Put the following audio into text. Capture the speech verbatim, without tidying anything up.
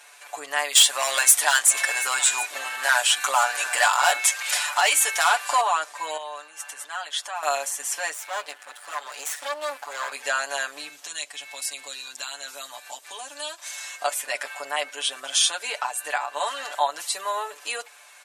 koju najviše vole stranci kada dođu u naš glavni grad. A isto tako, ako niste znali šta se sve svodi pod hromo ishranom, koja ovih dana, da ne kažem posljednjih godinu dana, veoma popularna, ali se nekako najbrže mršavi, a zdravo, onda ćemo i o